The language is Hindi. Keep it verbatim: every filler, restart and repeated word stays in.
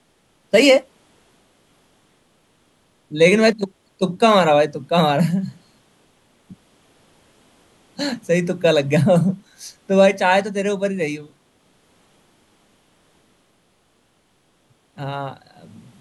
सही है। लेकिन भाई तुक, तुक्का मारा भाई, तुक्का मारा। सही तुक्का लग गया। तो भाई चाय तो तेरे ऊपर ही रही हो। हाँ।